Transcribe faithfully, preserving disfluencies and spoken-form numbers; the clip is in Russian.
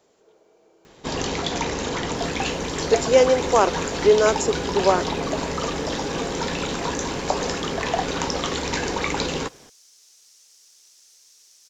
Татьянин парк, двенадцать два.